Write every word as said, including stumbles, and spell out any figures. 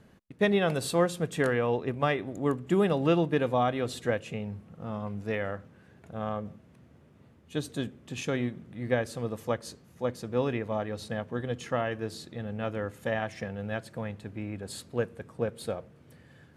depending on the source material, it might, we're doing a little bit of audio stretching um, there, um, just to, to show you, you guys some of the flex, flexibility of AudioSnap. We're going to try this in another fashion, and that's going to be to split the clips up.